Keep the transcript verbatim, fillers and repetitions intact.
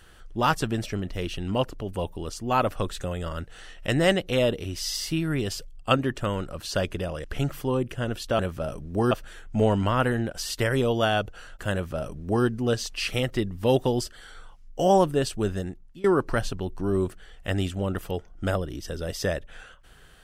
Lots of instrumentation, multiple vocalists, a lot of hooks going on, and then add a serious undertone of psychedelia, Pink Floyd kind of stuff, kind of uh, word, more modern Stereolab, kind of uh, wordless, chanted vocals. All of this with an irrepressible groove and these wonderful melodies, as I said.